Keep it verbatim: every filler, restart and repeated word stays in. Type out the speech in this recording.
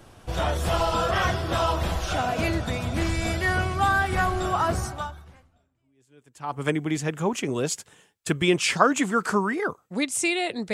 At the top of anybody's head coaching list to be in charge of your career. We'd seen it in